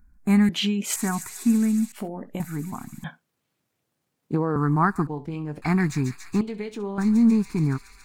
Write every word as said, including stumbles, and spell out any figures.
energy self-healing for everyone. You are a remarkable being of energy, individual and unique in your